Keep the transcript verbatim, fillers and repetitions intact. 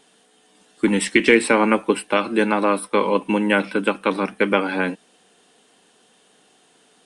Күнүскү чэй саҕана кустаах диэн алааска от мунньааччы дьахталларга бэҕэһээҥ